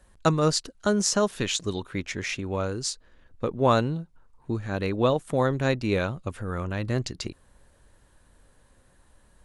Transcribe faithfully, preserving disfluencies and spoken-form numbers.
A most unselfish little creature she was, but one who had a well-formed idea of her own identity.